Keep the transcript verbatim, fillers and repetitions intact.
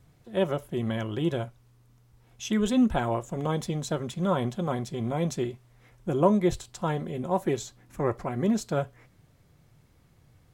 ever female leader. She was in power from nineteen seventy-nine to nineteen ninety, the longest time in office for a Prime Minister